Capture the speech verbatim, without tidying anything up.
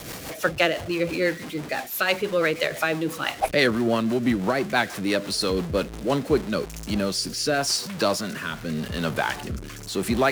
Forget it. You're, you're, you've got five people right there, five new clients. Hey everyone, we'll be right back to the episode, but one quick note, you know, success doesn't happen in a vacuum. So if you'd like